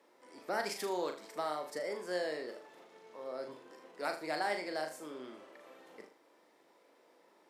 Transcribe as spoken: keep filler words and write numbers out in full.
Ich war nicht tot, ich war auf der Insel und du hast mich alleine gelassen.